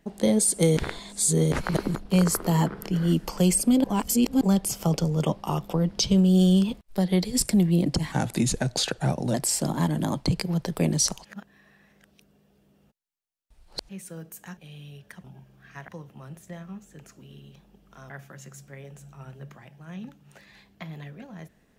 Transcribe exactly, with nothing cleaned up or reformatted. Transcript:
This is is that the placement outlets felt a little awkward to me, but it is convenient to have these extra outlets, so I don't know, take it with a grain of salt. Okay, so it's a couple, had a couple of months now since we uh, our first experience on the Brightline, and I realized